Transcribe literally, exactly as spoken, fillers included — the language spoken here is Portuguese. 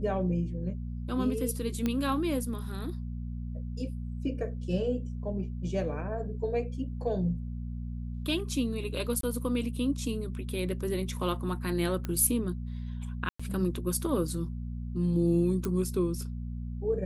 mingau mesmo, né? É uma e, textura de mingau mesmo, aham. Uhum. E fica quente, come gelado, como é que come? Quentinho, ele, é gostoso comer ele quentinho, porque aí depois a gente coloca uma canela por cima, aí fica muito gostoso. Muito gostoso. Pura.